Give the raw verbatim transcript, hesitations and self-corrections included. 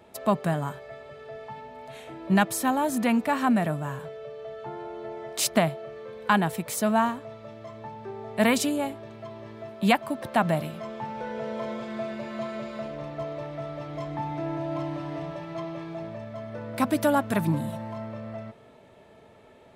Popela. Napsala Zdenka Hammerová. Čte Anna Fixová. Režie Jakub Tabery. Kapitola první.